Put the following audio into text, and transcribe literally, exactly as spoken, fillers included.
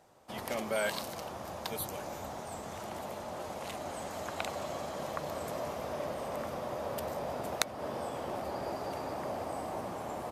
you come back this way.